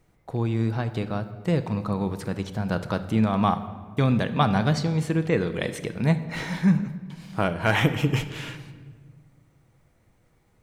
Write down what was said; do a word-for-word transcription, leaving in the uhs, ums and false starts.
こういう背景があってこの化合物ができたんだとかっていうのはまあ読んだり、まあ流し読みする程度ぐらいですけどねはいはい